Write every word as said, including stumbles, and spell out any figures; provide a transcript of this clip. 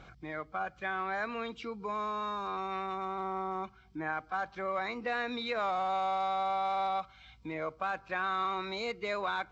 Meu patrão é muito bom, minha patroa ainda é melhor. Meu patrão me deu a